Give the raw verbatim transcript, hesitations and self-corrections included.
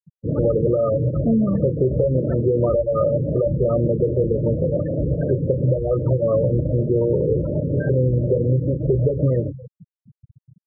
बोला जो हमारा इस्लाम नगर के लोगों का इस्तेमाल था, उनकी जो गर्मी की शिद्दत में